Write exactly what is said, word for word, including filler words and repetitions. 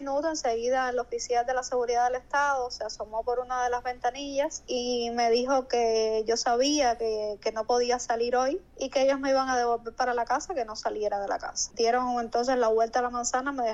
minuto, enseguida el oficial de la seguridad del Estado se asomó por una de las ventanillas y me dijo que yo sabía que, que no podía salir hoy y que ellos me iban a devolver para la casa, que no saliera de la casa. Dieron entonces la vuelta a la manzana, me